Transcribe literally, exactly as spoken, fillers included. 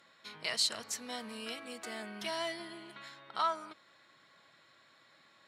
Yaşat beni yeniden, gel al.